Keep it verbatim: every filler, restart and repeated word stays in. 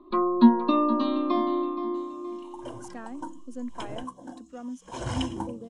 The sky was on fire to promise a wonderful day.